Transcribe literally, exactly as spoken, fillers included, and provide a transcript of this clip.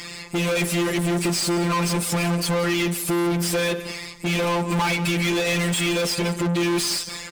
You know, if you're, if you're consuming all these inflammatory foods that, you know, might give you the energy that's going to produce